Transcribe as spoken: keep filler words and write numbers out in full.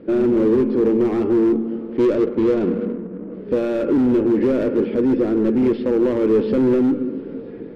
ويوتر معه في القيام، فإنه جاء في الحديث عن النبي صلى الله عليه وسلم